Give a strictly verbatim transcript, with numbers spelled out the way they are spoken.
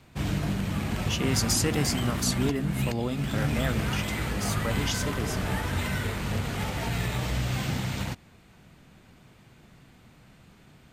She is a citizen of Sweden following her marriage to a Swedish citizen.